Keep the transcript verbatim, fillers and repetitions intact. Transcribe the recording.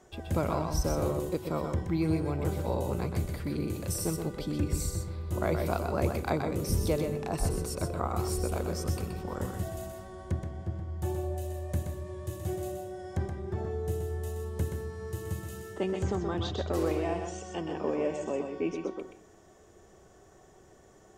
but also it felt really wonderful when I could create a simple piece where I felt like I was getting the essence across that I was looking for. Thanks so much to O A S and the O A S Life Facebook